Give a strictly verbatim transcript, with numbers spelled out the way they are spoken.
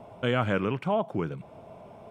Hey, I had a little talk with him.